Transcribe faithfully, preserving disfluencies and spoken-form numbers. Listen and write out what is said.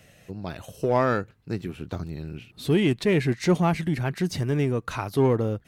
买花儿，那就是当年。所以这是芝华士绿茶之前的那个卡座的